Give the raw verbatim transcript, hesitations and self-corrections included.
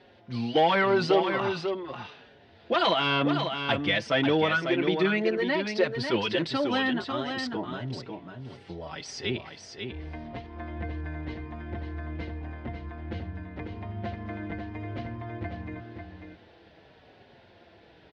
Lawyerism. Lawyerism. Well, um, well, um, I guess I know I what I'm going to be doing in the next episode. Until then, I'm Scott Manley. Fly safe. Fly safe.